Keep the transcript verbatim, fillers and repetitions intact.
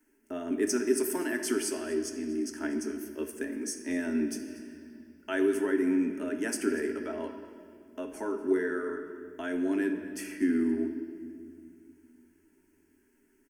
Um, it's, a, it's a fun exercise in these kinds of, of things. And I was writing uh, yesterday about a part where I wanted to